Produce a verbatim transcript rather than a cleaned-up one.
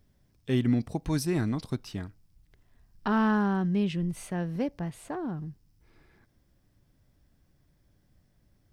et ils m'ont proposé un entretien. Ah, mais je ne savais pas ça.